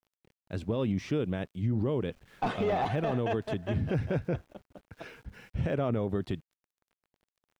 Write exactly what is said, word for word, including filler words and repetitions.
as well you should, Matt. You wrote it. Uh, yeah. head on over to head on over to